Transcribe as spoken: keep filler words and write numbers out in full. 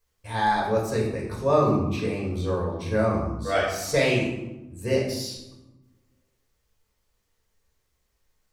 have, let's say they clone James Earl Jones, right. say this.